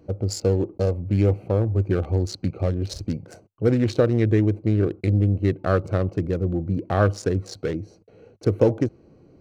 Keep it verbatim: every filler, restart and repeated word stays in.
Episode of Be Affirmed with your host, B. Collier Speaks. Whether you're starting your day with me or ending it, our time together will be our safe space to focus